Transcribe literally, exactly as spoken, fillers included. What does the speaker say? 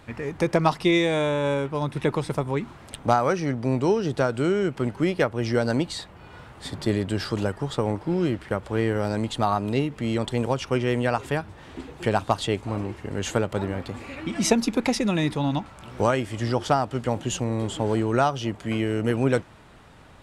T'as marqué euh, pendant toute la course le favori? Bah ouais, j'ai eu le bon dos, j'étais à deux, Punquick, après j'ai eu Anamix. C'était les deux chevaux de la course avant le coup, et puis après Anamix m'a ramené, puis entre une droite, je croyais que j'allais venir la refaire, puis elle est repartie avec moi, donc le cheval n'a pas démérité. Il, il s'est un petit peu cassé dans l'année tournant, non? Ouais, il fait toujours ça un peu, puis en plus on s'envoyait au large, et puis, euh, mais bon, il a